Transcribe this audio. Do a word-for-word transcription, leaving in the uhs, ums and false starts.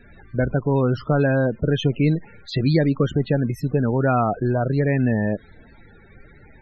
bertako euskal presoekin Sevilla biko espetxean bizuten egoera larriaren